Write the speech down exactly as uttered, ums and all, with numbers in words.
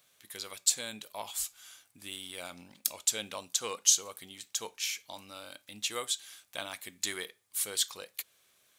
because I've turned off the um, or turned on touch, so I can use touch on the Intuos, then I could do it first click.